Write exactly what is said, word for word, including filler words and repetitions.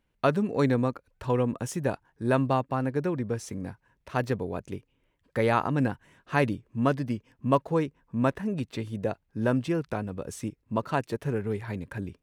ꯑꯗꯨꯝ ꯑꯣꯏꯅꯃꯛ, ꯊꯧꯔꯝ ꯑꯁꯤꯗ ꯂꯝꯕꯥ ꯄꯥꯟꯅꯒꯗꯧꯔꯤꯕꯁꯤꯡꯅ ꯊꯥꯖꯕ ꯋꯥꯠꯂꯤ, ꯀꯌꯥ ꯑꯃꯅ ꯍꯥꯏꯔꯤ ꯃꯗꯨꯗꯤ ꯃꯈꯣꯏ ꯃꯊꯪꯒꯤ ꯆꯍꯤꯗ ꯂꯝꯖꯦꯜ ꯇꯥꯟꯅꯕ ꯑꯁꯤ ꯃꯈꯥ ꯆꯠꯊꯔꯔꯣꯏ ꯍꯥꯏꯅ ꯈꯜꯂꯤ꯫